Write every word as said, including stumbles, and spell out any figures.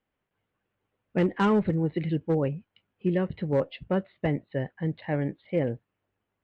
When Alvin was a little boy, he loved to watch Bud Spencer and Terence Hill.